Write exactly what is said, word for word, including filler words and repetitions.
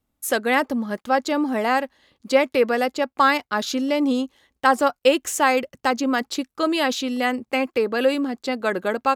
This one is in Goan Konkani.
सगळ्यांत म्हत्वाचें म्हणल्यार जे टेबलाचे पांय आशिल्ले न्ही ताजो एक सायड ताजी मातशी कमी आशिल्ल्यान तें टेबलूय मातशें गडगडपाक